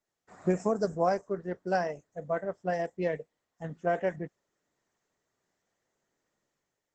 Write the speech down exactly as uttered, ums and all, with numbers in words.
Before the boy could reply, a butterfly appeared and fluttered between